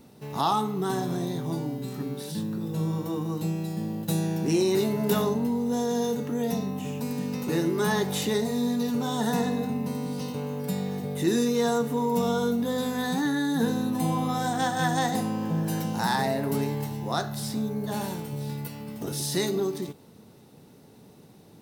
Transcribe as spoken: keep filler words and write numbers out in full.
On my way home from school, leaning over the bridge with my chin in my hands, too young for wondering why I'd wait what seemed as a signal to